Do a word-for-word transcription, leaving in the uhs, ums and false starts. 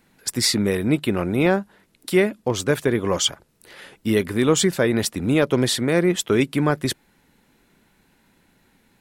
στη σημερινή κοινωνία και ως δεύτερη γλώσσα. Η εκδήλωση θα είναι στη μία το μεσημέρι στο οίκημα της